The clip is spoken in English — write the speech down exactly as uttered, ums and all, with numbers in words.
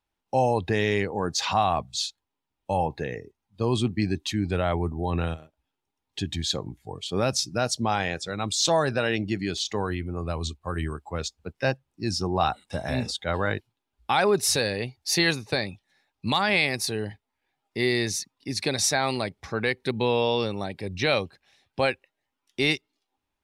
all day or it's Hobbs all day. Those would be the two that I would want to to do something for. So that's that's my answer. And I'm sorry that I didn't give you a story, even though that was a part of your request. But that is a lot to ask. All right. I would say, see, here's the thing. My answer is is going to sound like predictable and like a joke, but it